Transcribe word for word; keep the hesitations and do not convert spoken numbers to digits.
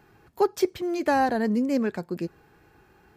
꽃이 핍니다라는 닉네임을 갖고 계신